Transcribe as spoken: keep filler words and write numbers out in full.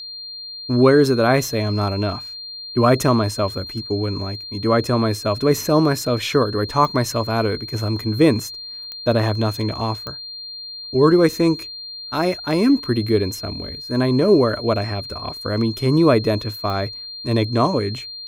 Where is it that I say I'm not enough? Do I tell myself that people wouldn't like me? Do I tell myself, do I sell myself short? Do I talk myself out of it because I'm convinced that I have nothing to offer? Or do I think I, I am pretty good in some ways and I know where what I have to offer? I mean, can you identify and acknowledge